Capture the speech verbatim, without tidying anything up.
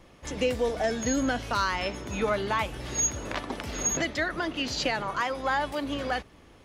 They will illumify your life. The Dirt Monkeys channel, I love when he lets